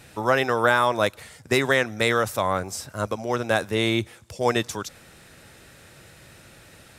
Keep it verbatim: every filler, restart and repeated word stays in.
running around like they ran marathons, uh, but more than that, they pointed towards